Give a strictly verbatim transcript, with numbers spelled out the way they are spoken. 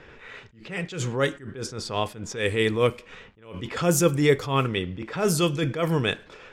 You can't just write your business off and say, hey, look, you know, because of the economy, because of the government,